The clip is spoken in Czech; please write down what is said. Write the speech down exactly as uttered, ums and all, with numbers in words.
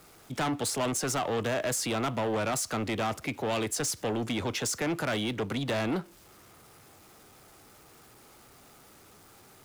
Vítám poslance za O D S Jana Bauera z kandidátky koalice Spolu v Jihočeském kraji. Dobrý den.